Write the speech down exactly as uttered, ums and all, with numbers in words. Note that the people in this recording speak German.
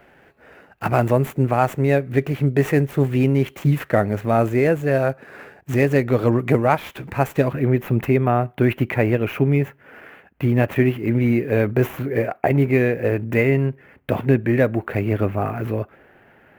Aber ansonsten war es mir wirklich ein bisschen zu wenig Tiefgang. Es war sehr, sehr, sehr, sehr ger- gerusht. Passt ja auch irgendwie zum Thema durch die Karriere Schummis, die natürlich irgendwie äh, bis äh, einige äh, Dellen doch eine Bilderbuchkarriere war. Also